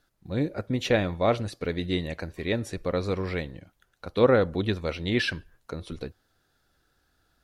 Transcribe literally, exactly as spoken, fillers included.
Мы отмечаем важность проведения конференции по разоружению, которая будет важнейшим консультативным